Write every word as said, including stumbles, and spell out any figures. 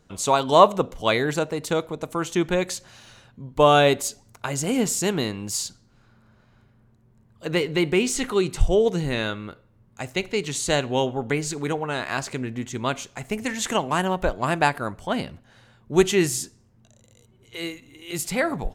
So I love the players that they took with the first two picks, but Isaiah Simmons, they they basically told him, I think they just said, well, we're basically, we don't want to ask him to do too much. I think they're just going to line him up at linebacker and play him, which is is terrible.